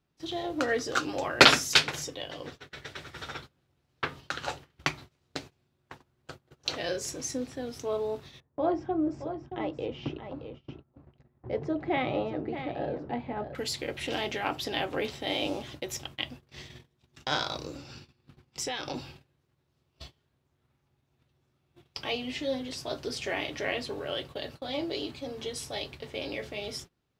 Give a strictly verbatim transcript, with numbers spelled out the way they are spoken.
Or is it more sensitive? Because since I was little, I always have this eye issue. It's okay, it's okay because I have prescription eye drops and everything. It's fine. Um, so I usually just let this dry. It dries really quickly, but you can just like fan your face